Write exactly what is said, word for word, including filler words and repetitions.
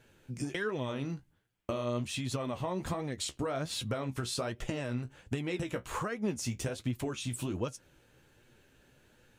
airline. Um, she's on the Hong Kong Express bound for Saipan. They may take a pregnancy test before she flew. What's